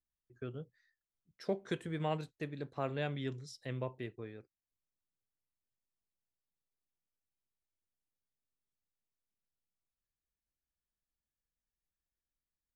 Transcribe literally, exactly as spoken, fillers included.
yapıyordu. Çok kötü bir Madrid'de bile parlayan bir yıldız Mbappe'ye koyuyorum.